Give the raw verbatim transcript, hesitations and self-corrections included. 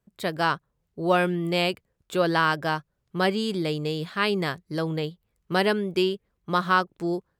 ꯅꯠꯇ꯭ꯔꯒ ꯋꯔꯝ ꯅꯦꯛ ꯆꯣꯂꯥꯒ ꯃꯔꯤ ꯂꯩꯅꯩ ꯍꯥꯏꯅ ꯂꯧꯅꯩ, ꯃꯔꯝꯗꯤ ꯃꯍꯥꯛꯄꯨ